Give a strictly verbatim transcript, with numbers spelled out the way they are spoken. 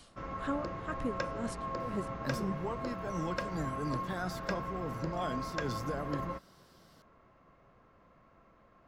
how happy the last year has been. And what we've been looking at in the past couple of months is that we've